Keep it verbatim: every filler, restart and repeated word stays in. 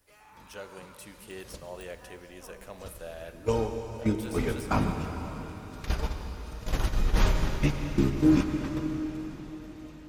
juggling two kids and all the activities that come with that. Go just, for your just, family.